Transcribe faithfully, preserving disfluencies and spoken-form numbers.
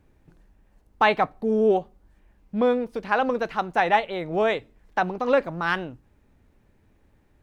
ไปกับกูมึงสุดท้ายแล้วมึงจะทำใจได้เองเว้ยแต่มึงต้องเลิกกับมัน